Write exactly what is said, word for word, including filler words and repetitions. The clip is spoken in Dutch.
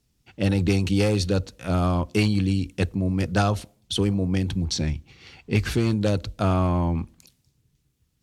En ik denk juist dat uh, één juli het moment, daar zo'n moment moet zijn. Ik vind dat uh,